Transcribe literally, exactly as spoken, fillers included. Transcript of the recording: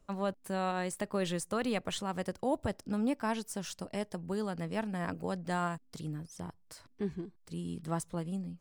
Вот э, из такой же истории я пошла в этот опыт, но мне кажется, что это было, наверное, года три назад. Угу. Три, два с половиной.